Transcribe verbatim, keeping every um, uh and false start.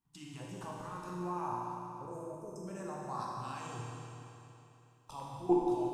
จริงอย่างที่คำพระท่านว่าเราก็จะไม่ได้ลำบากไงคำพูดของ